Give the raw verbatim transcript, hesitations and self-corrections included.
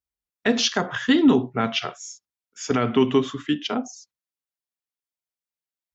Eĉ kaprino plaĉas, se la doto sufiĉas.